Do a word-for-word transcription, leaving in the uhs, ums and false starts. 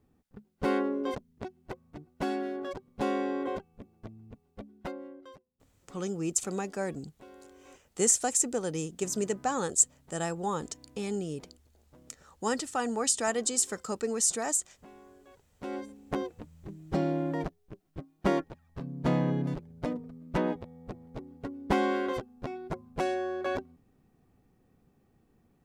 Pulling weeds from my garden. This flexibility gives me the balance that I want and need. Want to find more strategies for coping with stress?